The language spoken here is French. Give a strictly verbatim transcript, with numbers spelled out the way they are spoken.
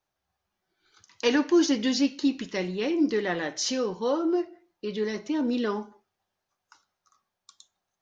Elle oppose les deux équipes italiennes de la Lazio Rome et de l'Inter Milan.